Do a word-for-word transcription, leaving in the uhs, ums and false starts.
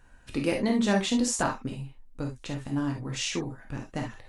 to get an injunction to stop me. Both Jeff and I were sure about that.